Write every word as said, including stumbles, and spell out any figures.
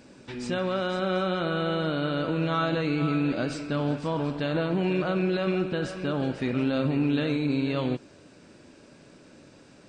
سواء عليهم أستغفرت لهم أم لم تستغفر لهم لن يغفر